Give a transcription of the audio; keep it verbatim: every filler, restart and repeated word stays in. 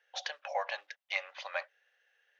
most important in flamenco.